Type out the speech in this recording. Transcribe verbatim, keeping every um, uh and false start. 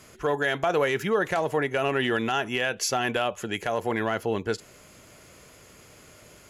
program. By the way, if you are a California gun owner, you are not yet signed up for the California Rifle and Pistol